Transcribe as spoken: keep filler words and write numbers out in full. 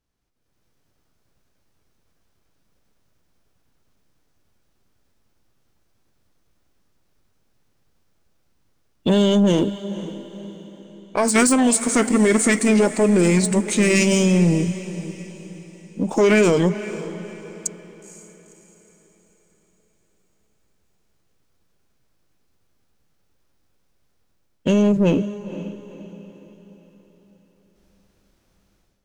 Uhum. Às vezes a música foi primeiro feita em japonês do que em, em coreano. Uhum.